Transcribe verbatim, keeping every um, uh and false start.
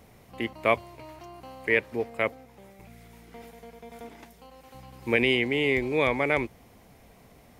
TikTok Facebook ครับมื้อนี้มีงัวมานำ